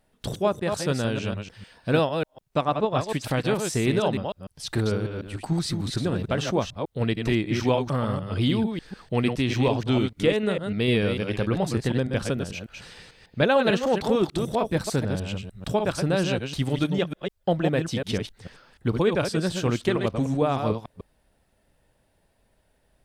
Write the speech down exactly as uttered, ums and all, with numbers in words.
trois personnages. Alors, euh, par rapport à Street Fighter, c'est énorme. Parce que, euh, du coup, si vous vous souvenez, on n'avait pas le choix. On était joueur un, Ryu, on était joueur deux, Ken, mais euh, véritablement, c'était le même personnage. Mais là, on a le choix entre trois personnages. Trois personnages qui vont devenir emblématiques. Le premier personnage sur lequel on va pouvoir